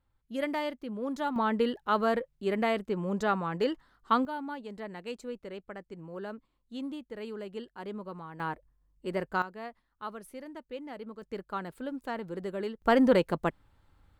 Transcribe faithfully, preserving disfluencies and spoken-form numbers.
இரண்டாயிரத்து மூன்றாம் ஆண்டில் அவர் இரண்டாயிரத்து மூன்றாம் ஆண்டில் ஹங்காமா என்ற நகைச்சுவை திரைப்படத்தின் மூலம் இந்தி திரையுலகில் அறிமுகமானார், இதற்காக அவர் சிறந்த பெண் அறிமுகத்திற்கான ஃபிலிம்பேர் விருதுகளில் பரிந்துரைக்கப்பட்டார்.